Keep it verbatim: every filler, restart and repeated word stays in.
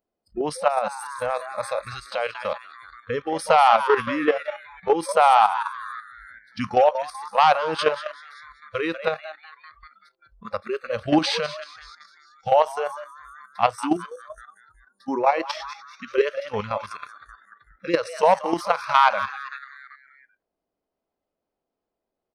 Bolsa nessa, nessa charge aqui, ó. Tem bolsa vermelha, bolsa de golpes, laranja, preta, outra preta, né? Roxa, rosa, azul, por light e preta de novo, né, rapaziada? Beleza, só bolsa rara.